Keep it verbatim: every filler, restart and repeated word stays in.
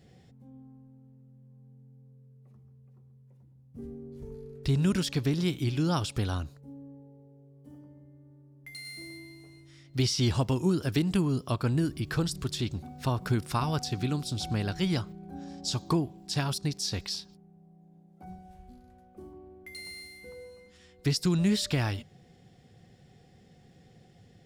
Det er nu, du skal vælge i lydafspilleren. Hvis I hopper ud af vinduet og går ned i kunstbutikken for at købe farver til Willumsens malerier, så gå til afsnit seks. Hvis du er nysgerrig